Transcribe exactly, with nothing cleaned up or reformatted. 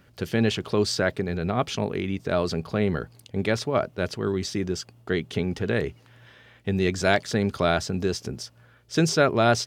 to finish a close second in an optional eighty thousand claimer. And guess what? That's where we see this great king today, in the exact same class and distance. Since that last